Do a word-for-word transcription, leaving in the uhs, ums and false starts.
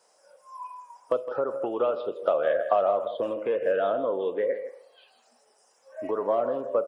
पत्थर पूरा सुता हुआ है। और आप सुन के हैरान होगे, गुरबाणी